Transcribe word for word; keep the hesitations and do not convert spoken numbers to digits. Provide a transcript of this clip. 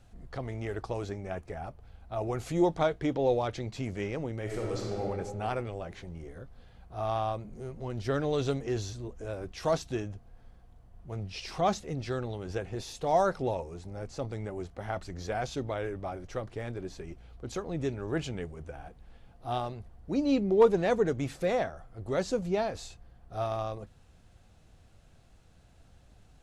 coming near to closing that gap, uh, when fewer people are watching T V, and we may feel this more when it's not an election year, um, when journalism is uh, trusted, when trust in journalism is at historic lows, and that's something that was perhaps exacerbated by the Trump candidacy, but certainly didn't originate with that, um, we need more than ever to be fair. Aggressive, yes. Uh,